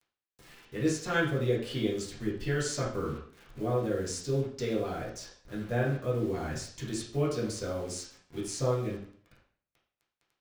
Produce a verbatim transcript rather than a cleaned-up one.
It is time for the Achaeans to prepare supper while there is still daylight, and then otherwise to disport themselves with song and